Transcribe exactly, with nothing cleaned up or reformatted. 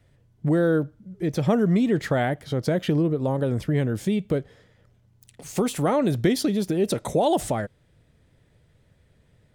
where it's a hundred meter track. So it's actually a little bit longer than three hundred feet, but first round is basically just, it's a qualifier.